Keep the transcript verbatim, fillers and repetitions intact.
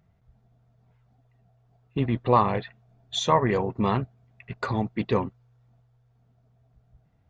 He replied, "Sorry, old man, it can't be done."